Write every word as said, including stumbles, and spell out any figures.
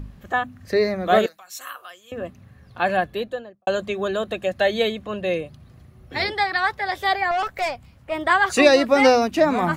¿Está? Sí, me acuerdo. Pasaba allí, güey. Al ratito en el palo tigüelote que está allí, allí donde... Ahí donde grabaste la serie vos que, que andabas sí, con... Sí, allí donde Don Chema.